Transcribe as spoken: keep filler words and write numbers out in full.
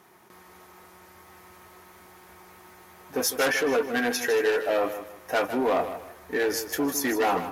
The Special Administrator of Tavua is Tulsi Ram.